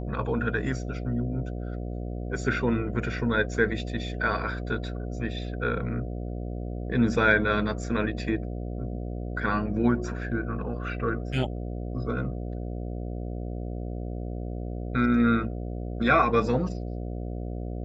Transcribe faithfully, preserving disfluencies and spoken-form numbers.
aber unter der estnischen Jugend ist es schon, wird es schon als sehr wichtig erachtet, sich ähm, in seiner Nationalität, keine Ahnung, wohlzufühlen und auch stolz ja. zu sein. Mm, ja, aber sonst